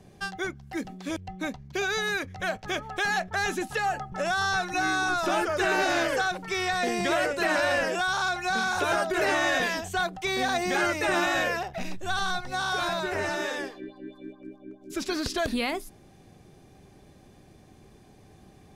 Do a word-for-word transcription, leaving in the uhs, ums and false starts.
sister Ram Ram सत्य है सबकी यही गलत है राम राम सत्य है सबकी यही गलत है Ram Ram sister sister yes